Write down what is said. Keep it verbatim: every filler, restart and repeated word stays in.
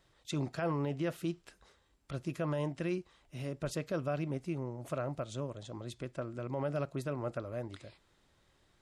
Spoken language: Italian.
Se un canone di affitto praticamente eh, perché il vari metti un franco per ora, insomma, rispetto al, dal momento dell'acquisto al momento della vendita.